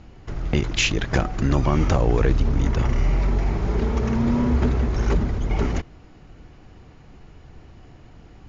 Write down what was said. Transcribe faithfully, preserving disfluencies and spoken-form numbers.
e circa novanta ore di guida.